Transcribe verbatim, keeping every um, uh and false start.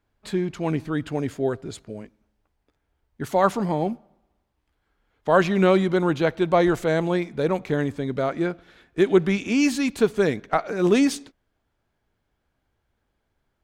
two, twenty-three, twenty-four at this point. You're far from home. As far as you know, you've been rejected by your family. They don't care anything about you. It would be easy to think, at least